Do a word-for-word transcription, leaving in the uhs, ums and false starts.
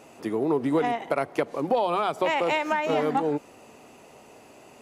Uno di quelli eh. per acchiappare. Buono, eh, sto eh, per... eh, ma io... eh, buon...